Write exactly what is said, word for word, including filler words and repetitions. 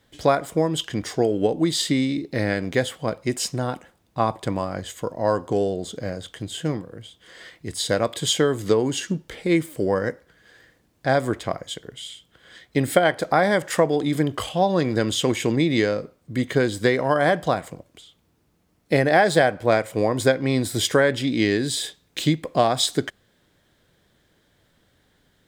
Platforms control what we see, and guess what? It's not optimized for our goals as consumers. It's set up to serve those who pay for it, advertisers. In fact, I have trouble even calling them social media because they are ad platforms. And as ad platforms, that means the strategy is keep us, the